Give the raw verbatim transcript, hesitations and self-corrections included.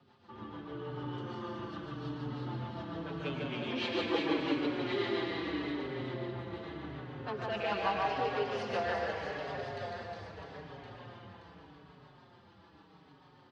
Looks like I'm off to a good start.